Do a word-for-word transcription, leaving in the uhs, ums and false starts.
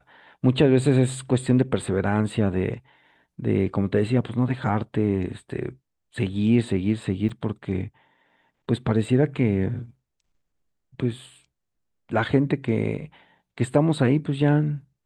Muchas veces es cuestión de perseverancia, de, de, como te decía, pues no dejarte, este, seguir, seguir, seguir, porque pues pareciera que, pues, la gente que, que estamos ahí, pues ya.